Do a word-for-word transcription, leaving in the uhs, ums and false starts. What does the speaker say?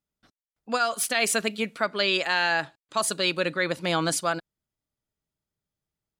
Well, Stace, I think you'd probably, uh, possibly would agree with me on this one.